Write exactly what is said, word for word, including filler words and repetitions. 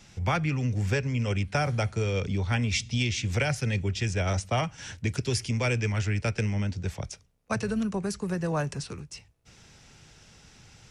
Probabil un guvern minoritar, dacă Iohannis știe și vrea să negocieze asta, decât o schimbare de majoritate în momentul de față. Poate domnul Popescu vede o altă soluție.